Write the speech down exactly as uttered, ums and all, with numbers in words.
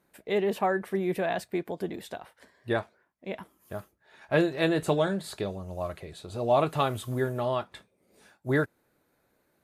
it is hard for you to ask people to do stuff. Yeah. Yeah. Yeah. And, and it's a learned skill in a lot of cases. A lot of times we're not, we're